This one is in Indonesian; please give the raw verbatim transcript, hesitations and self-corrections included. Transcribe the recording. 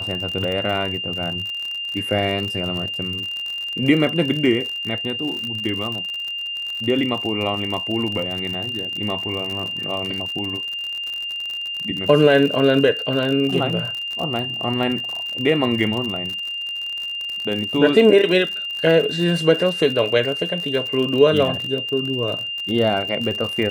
menguasain satu daerah gitu kan, defense segala macem. Dia mapnya gede, mapnya tuh gede banget. Dia lima puluh lawan lima puluh, bayangin aja, lima puluh lawan lima puluh. Di map online online bet, online game online, online, online. Dia emang game online. Dan itu berarti mirip-mirip kayak sejenis Battlefield dong. Battlefield kan tiga puluh dua lawan tiga puluh dua. Iya, kayak Battlefield.